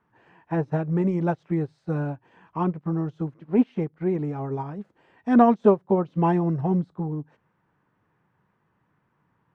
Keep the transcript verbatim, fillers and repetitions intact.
has had many illustrious uh, entrepreneurs who've reshaped really our life, and also, of course, my own homeschool